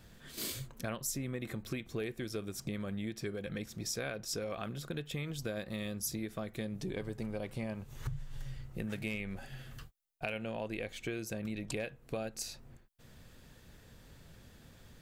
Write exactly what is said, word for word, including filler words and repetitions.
I don't see many complete playthroughs of this game on YouTube, and it makes me sad. So I'm just going to change that and see if I can do everything that I can in the game. I don't know all the extras I need to get, but